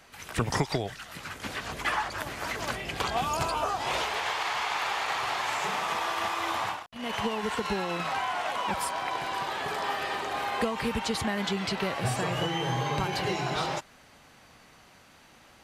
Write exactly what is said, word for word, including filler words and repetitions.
좀 크고. Neck roll with the ball. It's goalkeeper just managing to get a save on butt.